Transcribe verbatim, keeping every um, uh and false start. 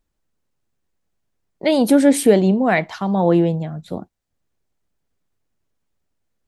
那你就是雪梨木耳汤吗？我以为你要做。